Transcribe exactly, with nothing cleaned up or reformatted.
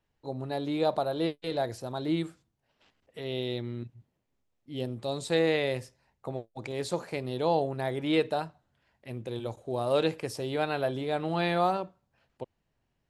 como una liga paralela que se llama Live. em, y entonces como que eso generó una grieta entre los jugadores que se iban a la liga nueva